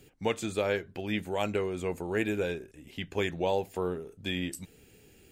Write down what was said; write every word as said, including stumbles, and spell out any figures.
much as I believe Rondo is overrated, I, he played well for the